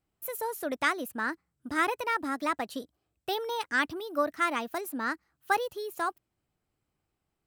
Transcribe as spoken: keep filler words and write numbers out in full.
ઓગણીસો સુડતાલીસમાં ભારતના ભાગલા પછી તેમને આઠમી ગોરખા રાઇફલ્સમાં ફરીથી સોંપ